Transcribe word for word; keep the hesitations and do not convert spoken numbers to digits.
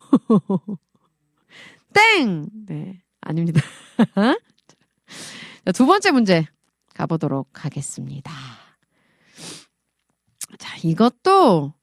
땡! 네, 아닙니다. 자, 두 번째 문제 가보도록 하겠습니다. 자, 이것도